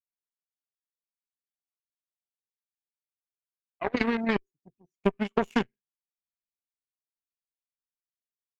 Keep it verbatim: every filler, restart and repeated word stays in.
Ah oui, oui, oui, c'était plus au sud.